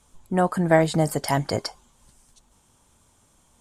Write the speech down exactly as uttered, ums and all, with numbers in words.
No conversion is attempted.